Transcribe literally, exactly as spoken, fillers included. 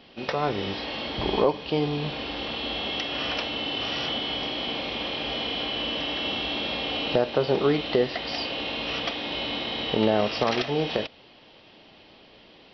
five is broken. That doesn't read discs. And now it's not even ejected.